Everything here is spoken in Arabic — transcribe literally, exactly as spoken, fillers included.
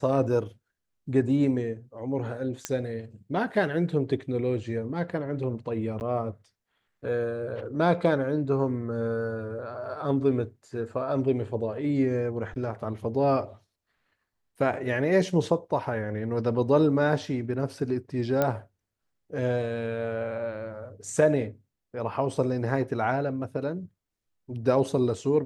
مصادر قديمة عمرها ألف سنة، ما كان عندهم تكنولوجيا، ما كان عندهم طيارات، ما كان عندهم أنظمة أنظمة فضائية ورحلات على الفضاء. فيعني إيش مسطحة؟ يعني إنه إذا بضل ماشي بنفس الاتجاه سنة راح أوصل لنهاية العالم مثلا، بدي أوصل لسور